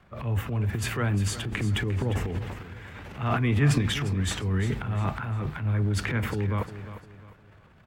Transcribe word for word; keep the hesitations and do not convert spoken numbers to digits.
of one of his friends took him to a brothel. Uh, I mean, it is an extraordinary story, uh, uh, and I was careful about